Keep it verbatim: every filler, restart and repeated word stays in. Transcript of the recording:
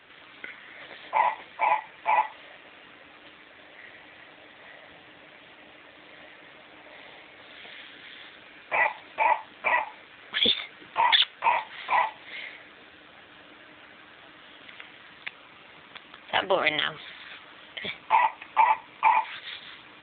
That boring now.